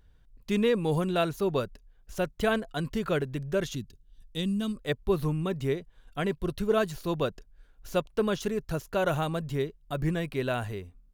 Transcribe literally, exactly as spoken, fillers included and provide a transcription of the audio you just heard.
तिने मोहनलालसोबत सथ्यान अंथिकड दिग्दर्शित एन्नम एप्पोझुममध्ये आणि पृथ्वीराजसोबत सप्तमश्री थस्कारहामध्ये अभिनय केला आहे.